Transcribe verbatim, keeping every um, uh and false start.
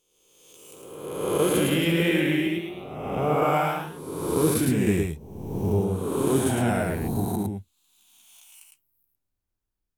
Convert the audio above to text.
otu nde